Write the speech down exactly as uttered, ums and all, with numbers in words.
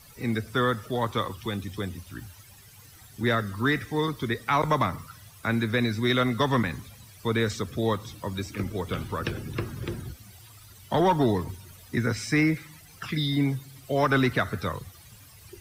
in the third quarter of twenty twenty-three. We are grateful to the Alba Bank and the Venezuelan government for their support of this important project. Our goal is a safe, clean, orderly capital